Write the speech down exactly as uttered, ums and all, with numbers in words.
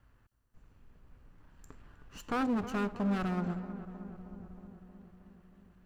Что означает имя Роза?